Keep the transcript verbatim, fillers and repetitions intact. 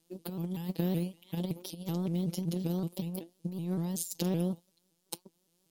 Yuko Nagai had a key element in developing Miura's style.